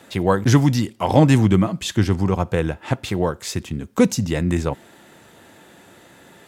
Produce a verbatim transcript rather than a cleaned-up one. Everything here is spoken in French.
Happy Work. Je vous dis rendez-vous demain, puisque je vous le rappelle, Happy Work, c'est une quotidienne désormais.